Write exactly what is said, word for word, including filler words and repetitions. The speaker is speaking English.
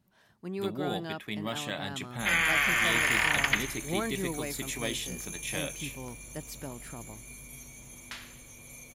When you the were growing war between up Russia Alabama, and Japan created a politically difficult situation for the church. People that spell trouble.